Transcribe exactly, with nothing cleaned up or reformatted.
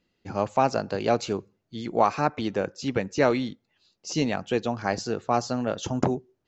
和发展的要求与瓦哈比的基本教义信仰最终还是发生了冲突。